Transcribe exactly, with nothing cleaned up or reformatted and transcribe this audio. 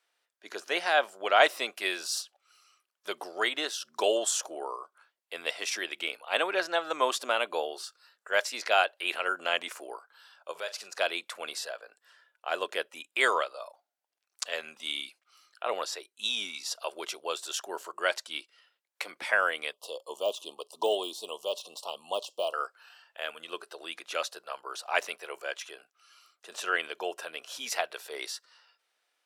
because they have what I think is the greatest goal scorer in the history of the game. I know he doesn't have the most amount of goals. Gretzky's got eight hundred ninety-four. Ovechkin's got eight twenty-seven. I look at the era, though, and the, I don't want to say ease of which it was to score for Gretzky, comparing it to Ovechkin, but the goalies in Ovechkin's time much better. And when you look at the league-adjusted numbers, I think that Ovechkin, considering the goaltending he's had to face,